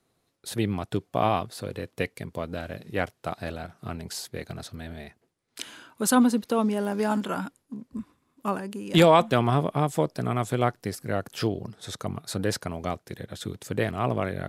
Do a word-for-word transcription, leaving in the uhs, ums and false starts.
svimma, tuppa av, så är det ett tecken på att det är hjärta eller andningsvägarna som är med. Och samma symptom gäller vid andra allergier? Ja, alltid. Om man har, har fått en anafylaktisk reaktion så, ska man, så det ska nog alltid redas ut. För det är en allvarlig